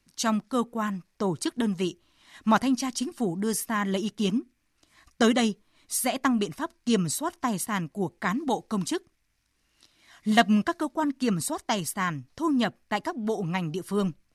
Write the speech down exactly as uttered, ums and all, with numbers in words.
trong cơ quan, tổ chức đơn vị mà thanh tra chính phủ đưa ra lấy ý kiến. Tới đây sẽ tăng biện pháp kiểm soát tài sản của cán bộ công chức. Lập các cơ quan kiểm soát tài sản thu nhập tại các bộ ngành địa phương.